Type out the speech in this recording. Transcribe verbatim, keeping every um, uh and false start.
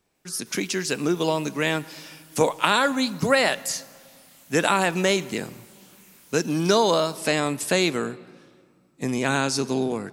the creatures that move along the ground, for I regret that I have made them. But Noah found favor in the eyes of the Lord.